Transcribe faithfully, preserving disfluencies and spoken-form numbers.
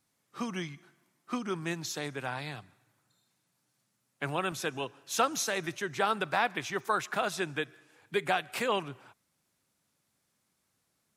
who do you, who do men say that I am? And one of them said, well, some say that you're John the Baptist, your first cousin that, that got killed